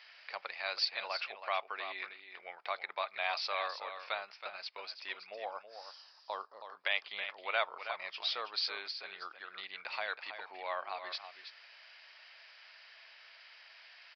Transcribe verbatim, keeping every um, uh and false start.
company has intellectual property, and when we're talking about NASA or defense, then I suppose it's even more, or, or banking or whatever, financial services, then you're, you're needing to hire people who are obviously